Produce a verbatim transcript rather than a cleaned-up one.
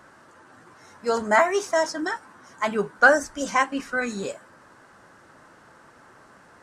You'll marry Fatima and you'll both be happy for a year.